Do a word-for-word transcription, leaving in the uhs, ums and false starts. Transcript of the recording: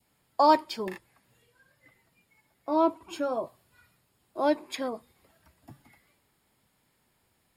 ocho, ocho, ocho.